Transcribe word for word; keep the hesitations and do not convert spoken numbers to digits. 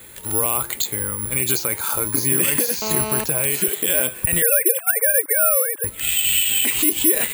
rock tomb, and he just like hugs you like super tight. Yeah. And you're like, I gotta go. He's like, shh. Yeah.